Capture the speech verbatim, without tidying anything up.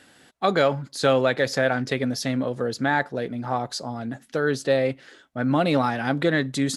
I'll go. So like I said, I'm taking the same over as Mac, Lightning Hawks on Thursday. My money line, I'm going to do